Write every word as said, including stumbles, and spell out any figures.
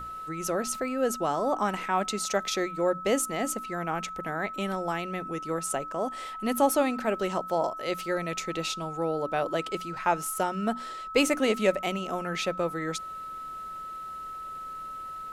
resource for you as well on how to structure your business if you're an entrepreneur in alignment with your cycle. And it's also incredibly helpful if you're in a traditional role about like if you have some, basically if you have any ownership over your